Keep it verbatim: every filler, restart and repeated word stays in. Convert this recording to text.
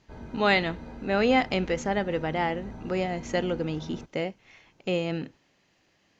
Bueno, me voy a empezar a preparar, voy a hacer lo que me dijiste. Em,